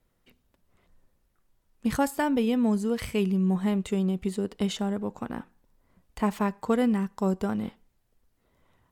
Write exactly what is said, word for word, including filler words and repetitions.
میخواستم به یه موضوع خیلی مهم تو این اپیزود اشاره بکنم. تفکر نقادانه.